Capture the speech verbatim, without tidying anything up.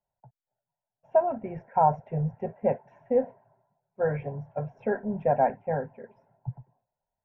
Some of these costumes depict Sith versions of certain Jedi characters.